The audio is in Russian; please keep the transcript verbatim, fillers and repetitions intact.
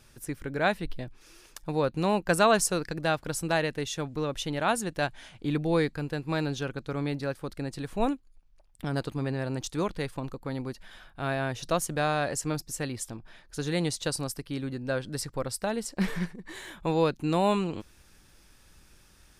цифры, графики. Вот. Но казалось, что когда в Краснодаре это еще было вообще не развито, и любой контент-менеджер, который умеет делать фотки на телефон, на тот момент, наверное, на четвертый iPhone какой-нибудь, считал себя эс эм эм-специалистом. К сожалению, сейчас у нас такие люди до, до сих пор остались. Вот. Но